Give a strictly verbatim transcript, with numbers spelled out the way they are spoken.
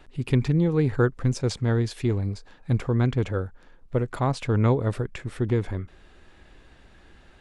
He continually hurt Princess Mary's feelings and tormented her, but it cost her no effort to forgive him.